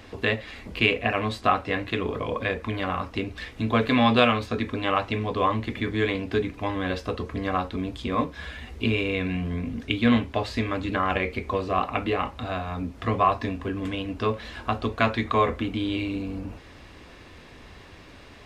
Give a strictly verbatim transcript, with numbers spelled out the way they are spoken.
che erano stati anche loro eh, pugnalati. In qualche modo erano stati pugnalati in modo anche più violento di come era stato pugnalato Mikio, e, e io non posso immaginare che cosa abbia eh, provato in quel momento. Ha toccato i corpi di...